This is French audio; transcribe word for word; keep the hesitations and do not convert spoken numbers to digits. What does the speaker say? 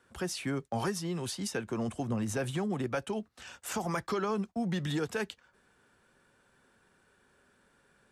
précieux, en résine aussi, celles que l'on trouve dans les avions ou les bateaux, format colonne ou bibliothèque.